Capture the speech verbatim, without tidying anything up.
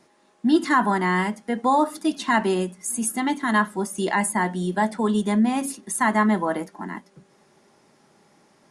میتواند به بافت کبد، سیستم تنفسی، عصبی و تولید مثل صدمه وارد کند.